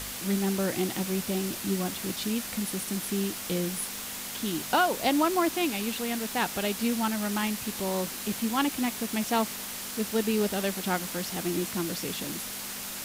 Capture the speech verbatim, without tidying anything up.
remember in everything you want to achieve, consistency is key. Oh, and one more thing. I usually end with that, but I do want to remind people, if you want to connect with myself, with Libby, with other photographers having these conversations,